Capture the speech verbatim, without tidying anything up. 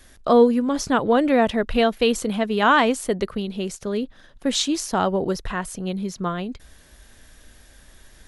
"Oh, you must not wonder at her pale face and heavy eyes," said the queen hastily, for she saw what was passing in his mind.